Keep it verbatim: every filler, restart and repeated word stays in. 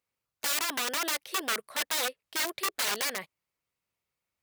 ତା'ର ମନଲାଖି ମୂର୍ଖଟାଏ କେଉଁଠି ପାଇଲା ନାହିଁ।